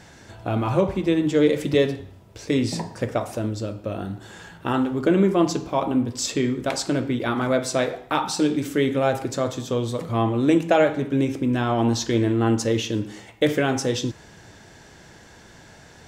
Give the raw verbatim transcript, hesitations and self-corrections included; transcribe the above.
Um, I hope you did enjoy it. If you did, please click that thumbs up button. And we're going to move on to part number two. That's going to be at my website, absolutely free, Goliath Guitar Tutorials dot com. A link directly beneath me now on the screen in an annotation, if you're an annotation.